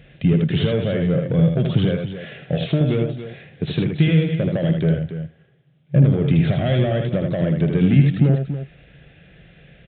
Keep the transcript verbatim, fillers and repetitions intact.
Die heb ik er zelf even uh, opgezet als voorbeeld. Dat selecteer ik, dan kan ik de, en dan wordt die gehighlight, dan kan ik de delete knop